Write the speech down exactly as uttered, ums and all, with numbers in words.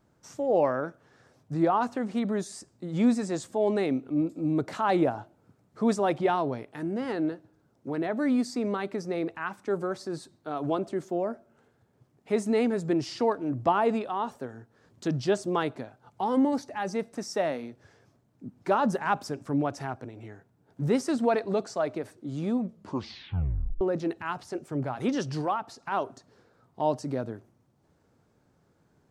four, the author of Hebrews uses his full name, Micaiah, who is like Yahweh. And then, whenever you see Micah's name after verses uh, one through four, his name has been shortened by the author to just Micah, almost as if to say, God's absent from what's happening here. This is what it looks like if you pursue religion absent from God. He just drops out altogether.